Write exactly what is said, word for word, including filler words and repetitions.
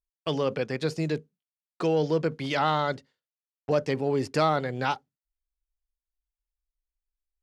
a little bit. They just need to go a little bit beyond what they've always done and not